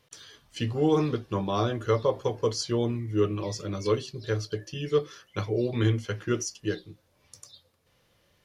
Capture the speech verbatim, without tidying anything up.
Figuren mit normalen Körperproportionen würden aus einer solchen Perspektive nach oben hin verkürzt wirken.